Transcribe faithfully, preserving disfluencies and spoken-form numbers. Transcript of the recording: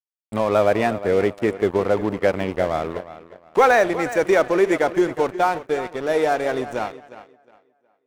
No, la variante orecchiette con ragù di carne di cavallo. Qual è l'iniziativa politica più importante che lei ha realizzato?